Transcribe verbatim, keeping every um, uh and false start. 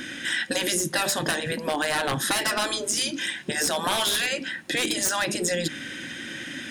Les visiteurs sont arrivés de Montréal en fin d'avant-midi, ils ont mangé, puis ils ont été dirigés